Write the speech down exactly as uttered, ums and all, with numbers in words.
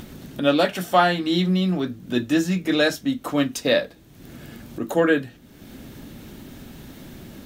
An electrifying evening with the Dizzy Gillespie Quintet. Recorded